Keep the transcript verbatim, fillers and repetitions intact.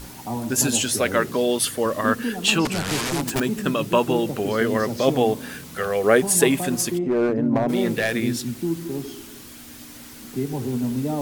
This is just like our goals for our children, to make them a bubble boy or a bubble girl, right? Safe and secure in mommy and daddy's